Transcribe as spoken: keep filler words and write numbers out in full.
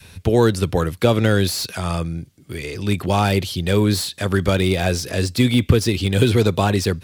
boards, the board of governors, um, league-wide. He knows everybody. As as Doogie puts it, he knows where the bodies are